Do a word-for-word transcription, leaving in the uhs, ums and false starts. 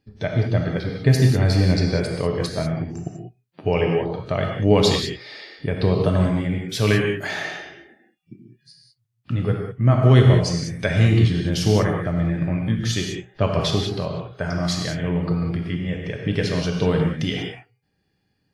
että nyt tämän pitäisi, kestiköhän siinä sitä sitten oikeastaan niin kuin puoli vuotta tai vuosi. Ja tuota noin, niin se oli, niin kuin, mä oivalsin, että henkisyyden suorittaminen on yksi tapa suhtautua tähän asiaan, jolloin mun piti miettiä, että mikä se on se toinen tie.